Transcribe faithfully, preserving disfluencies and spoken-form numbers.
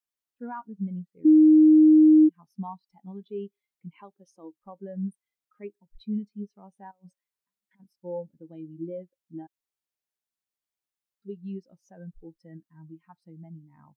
Throughout this mini-series, how smart technology can help us solve problems, create opportunities for ourselves, and transform the way we live, learn. We use are so important, and we have so many now.